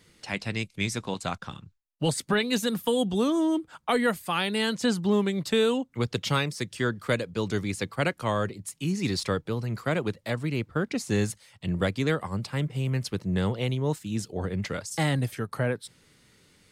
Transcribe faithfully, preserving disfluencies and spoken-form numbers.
Titanic Musical dot com. Well, spring is in full bloom. Are your finances blooming too? With the Chime Secured Credit Builder Visa credit card, it's easy to start building credit with everyday purchases and regular on-time payments with no annual fees or interest. And if your credit's